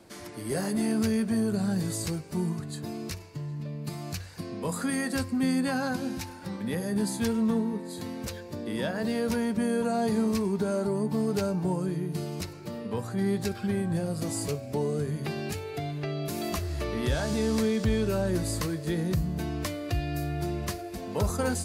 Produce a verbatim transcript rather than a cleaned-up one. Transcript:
Я не выбираю свой путь, Бог ведет меня, мне не свернуть. Я не выбираю дорогу домой, Бог ведет меня за собой. Я не выбираю свой день, Бог растет